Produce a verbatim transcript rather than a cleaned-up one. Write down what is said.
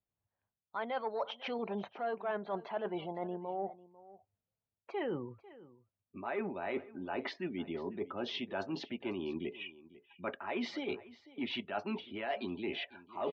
I never watch children's programs on television anymore. Two. My wife likes the video because she doesn't speak any English. But I say, if she doesn't hear English, how